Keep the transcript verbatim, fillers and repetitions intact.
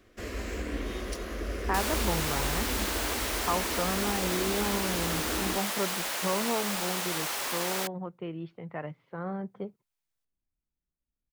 Cada bomba, né? Faltando aí um, um bom produtor, um bom diretor, um roteirista interessante.